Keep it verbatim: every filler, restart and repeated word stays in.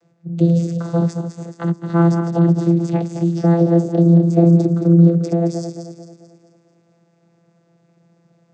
These costs are passed on to taxi drivers and intended commuters.